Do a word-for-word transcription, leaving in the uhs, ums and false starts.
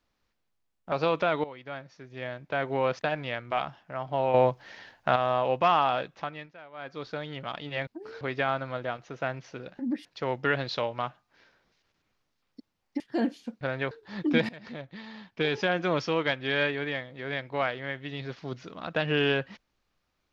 小时候带过我一段时间，带过三年吧。然后，呃，我爸常年在外做生意嘛，一年回家那么两次三次，不是就不是很熟嘛。很熟。可能就对对，虽然这么说感觉有点有点怪，因为毕竟是父子嘛，但是